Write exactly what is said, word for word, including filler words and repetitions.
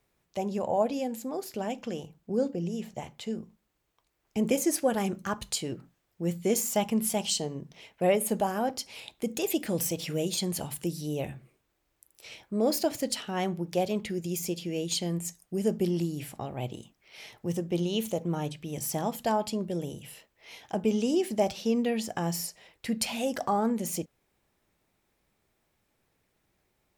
then your audience most likely will believe that too. And this is what I'm up to with this second section, where it's about the difficult situations of the year. Most of the time we get into these situations with a belief already, with a belief that might be a self-doubting belief, a belief that hinders us to take on the situation.